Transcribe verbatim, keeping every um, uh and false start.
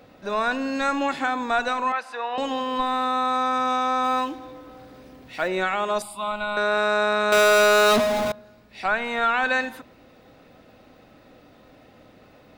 أن محمدا رسول الله. حي على الصلاة، حي على الفلاح.